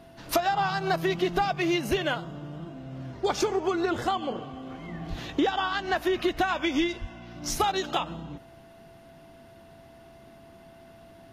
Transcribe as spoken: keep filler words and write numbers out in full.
فيرى أن في كتابه زنا وشرب للخمر، يرى أن في كتابه سرقة